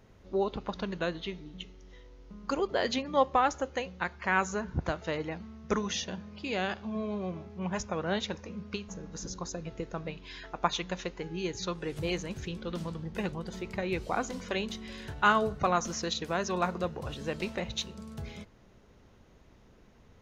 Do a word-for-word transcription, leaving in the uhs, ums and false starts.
outra oportunidade de vídeo. Grudadinho no pasta tem a Casa da Velha Bruxa, que é um, um restaurante, ele tem pizza, vocês conseguem ter também a parte de cafeteria, sobremesa, enfim, todo mundo me pergunta, fica aí quase em frente ao Palácio dos Festivais ou Largo da Borges, é bem pertinho.